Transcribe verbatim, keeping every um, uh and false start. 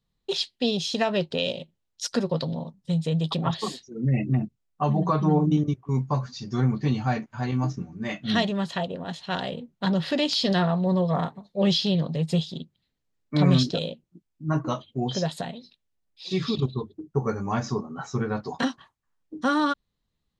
レシピ調べて作ることも全然できまあ、そうです。すよね。うん。アうボカド、んうん。ニンニク、パクチー、どれも手に入り、入りますもんね。うん。入ります、入ります。はい。あの、フレッシュなものが美味しいので、ぜひうん。試してなんか、こう、シください。シーフードと、とかでも合いそうだな、それだと。あ、ああ。